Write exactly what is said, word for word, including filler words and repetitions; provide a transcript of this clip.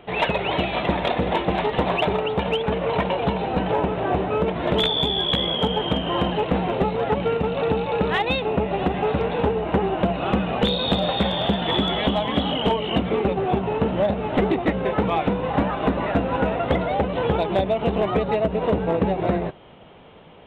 Vale. La verdad es que trompete era de todo,